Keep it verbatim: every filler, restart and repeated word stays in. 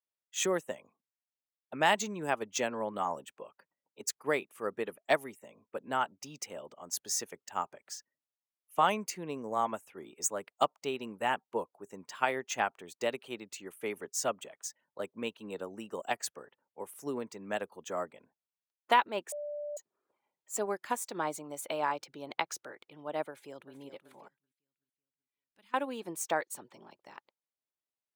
Sure thing. Imagine you have a general knowledge book. It's great for a bit of everything, but not detailed on specific topics. Fine-tuning Llama three is like updating that book with entire chapters dedicated to your favorite subjects, like making it a legal expert or fluent in medical jargon. That makes sense. So we're customizing this A I to be an expert in whatever field we need it for. But how do we even start something like that?